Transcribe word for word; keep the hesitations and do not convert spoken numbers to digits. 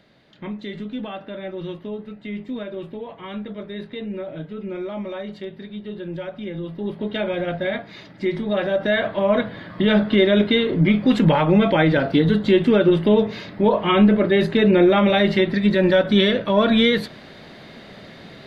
हम चेचू की बात कर रहे हैं दोस्तों, जो चेचू है दोस्तों आंध्र प्रदेश के न, जो नल्ला मलाई क्षेत्र की जो जनजाति है दोस्तों, उसको क्या कहा जाता है, चेचू कहा जाता है। और यह केरल के भी कुछ भागों में पाई जाती है। जो चेचू है दोस्तों वो आंध्र प्रदेश के नल्ला मलाई क्षेत्र की जनजाति है और ये